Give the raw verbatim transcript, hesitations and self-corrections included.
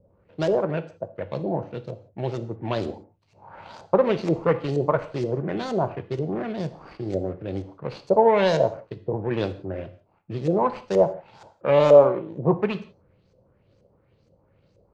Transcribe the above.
Наверное, это так. Я подумал, что это может быть мое. Потом начались всякие непростые времена, наши перемены, смены экономического строя, турбулентные девяностые. Вопреки